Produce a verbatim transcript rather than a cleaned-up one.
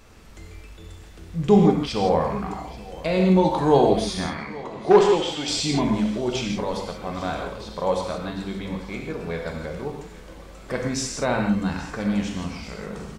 Doom Eternal, Animal Crossing. Ghost of Tsushima мне очень просто понравилось. Просто одна из любимых игр в этом году. Как ни странно, конечно же,